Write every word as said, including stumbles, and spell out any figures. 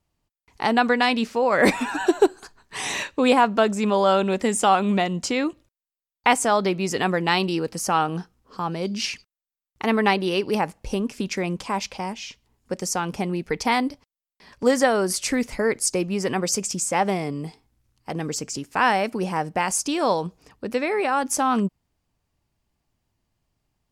At number ninety-four, we have Bugsy Malone with his song Men two. S L debuts at number ninety with the song Homage. At number ninety-eight, we have Pink featuring Cash Cash with the song Can We Pretend. Lizzo's Truth Hurts debuts at number sixty-seven. At number sixty-five, we have Bastille with the very odd song